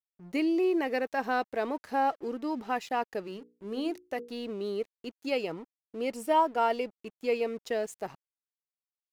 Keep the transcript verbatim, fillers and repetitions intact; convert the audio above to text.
दिल्ली नगरतः प्रमुख उर्दूभाषा कवि मीर् तकी मीर् इत्ययं मिर्ज़ा गालिब् इत्ययं च स्तः।